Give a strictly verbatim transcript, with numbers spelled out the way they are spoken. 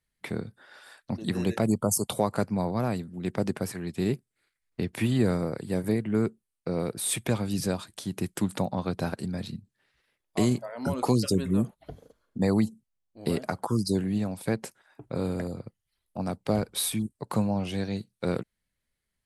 Que, donc, Le il voulait délai. pas dépasser trois, quatre mois. Voilà, il voulait pas dépasser le délai. Et puis, euh, il y avait le euh, superviseur qui était tout le temps en retard, imagine. Ah, Et à carrément le cause de lui, superviseur. mais oui, et Ouais. à cause de lui, en fait, euh, on n'a pas su comment gérer euh,